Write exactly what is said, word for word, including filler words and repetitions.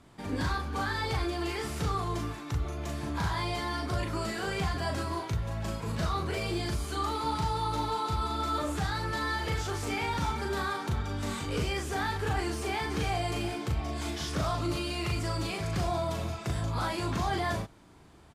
На поляне в лесу, а я горькую ягоду в дом принесу. Занавешу все окна и закрою все двери, чтоб не видел никто мою боль.